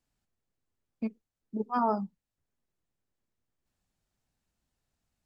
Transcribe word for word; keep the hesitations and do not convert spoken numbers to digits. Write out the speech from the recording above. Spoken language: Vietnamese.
Ừ, đúng rồi.